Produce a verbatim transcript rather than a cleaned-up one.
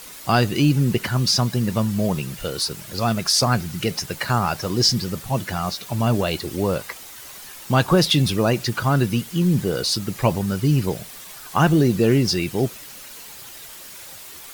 I've even become something of a morning person, as I'm excited to get to the car to listen to the podcast on my way to work. My questions relate to kind of the inverse of the problem of evil. I believe there is evil,